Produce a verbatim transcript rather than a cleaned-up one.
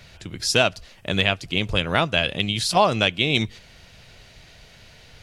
to accept, and they have to game plan around that. And you saw in that game,